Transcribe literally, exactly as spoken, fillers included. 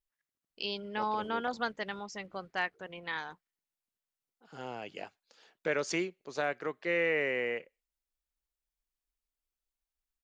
y no, no nos mantenemos en contacto ni nada. Ah, ya. Pero sí, o sea, creo que